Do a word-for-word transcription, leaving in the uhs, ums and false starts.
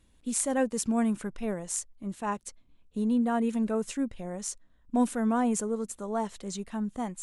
He set out this morning for Paris. In fact, he need not even go through Paris. Montfermeil is a little to the left as you come thence.